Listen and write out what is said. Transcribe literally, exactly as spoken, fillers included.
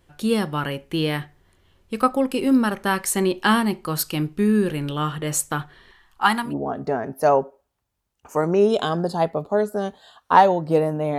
Kievaritie, joka kulki ymmärtääkseni Äänekosken Pyyrinlahdesta aina... You want done. So for me, I'm the type of person, I will get in there